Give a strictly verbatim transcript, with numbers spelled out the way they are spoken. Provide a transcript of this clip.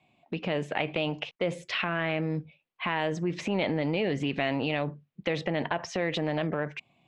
because I think this time has, we've seen it in the news even, you know, there's been an upsurge in the number of